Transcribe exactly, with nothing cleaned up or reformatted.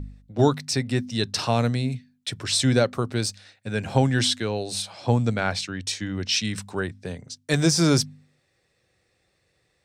work to get the autonomy to pursue that purpose, and then hone your skills, hone the mastery to achieve great things. And this is